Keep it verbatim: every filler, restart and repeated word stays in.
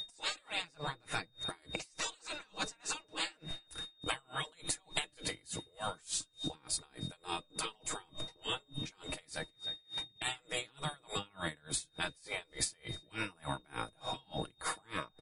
Slenderman's in fact, he still doesn't know what's in his own plan. There were only two entities worse last night than uh, Donald Trump. One, John Kasich, and the other, the moderators at C N B C. Wow, they were bad. Holy crap.